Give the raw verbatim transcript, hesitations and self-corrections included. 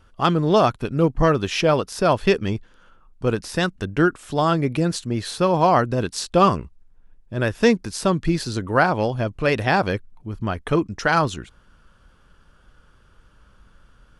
I'm in luck that no part of the shell itself hit me, but it sent the dirt flying against me so hard that it stung, and I think that some pieces of gravel have played havoc with my coat and trousers.